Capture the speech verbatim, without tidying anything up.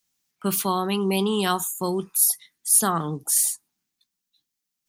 performing many of Fouts' songs.